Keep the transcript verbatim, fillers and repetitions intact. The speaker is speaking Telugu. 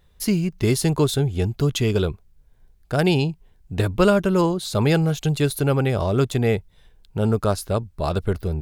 కలిసి దేశం కోసం ఎంతో చేయగలం, కానీ దెబ్బలాటలో సమయం నష్టం చేస్తున్నామనే ఆలోచనే నన్ను కాస్త బాధపెడుతోంది.